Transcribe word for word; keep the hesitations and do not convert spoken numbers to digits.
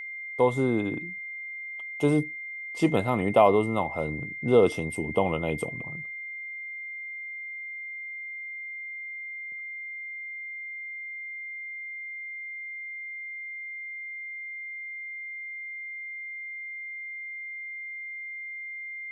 都是就是基本上你遇到的都是那种很热情主动的那种嘛。